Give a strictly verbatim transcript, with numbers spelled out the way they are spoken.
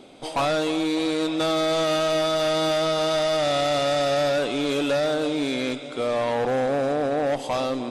أوحينا إليك روحا